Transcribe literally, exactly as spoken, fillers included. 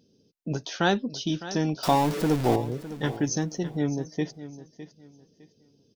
The tribal chief then called for the boy and presented him with fifty.